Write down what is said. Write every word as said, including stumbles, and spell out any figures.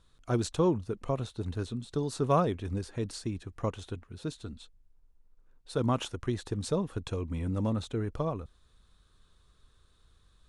I was told that Protestantism still survived in this head seat of Protestant resistance. So much the priest himself had told me in the monastery parlour.